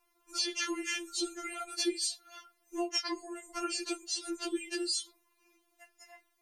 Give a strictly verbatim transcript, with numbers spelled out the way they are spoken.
Featuring names and realities, not true and residents and the leaders.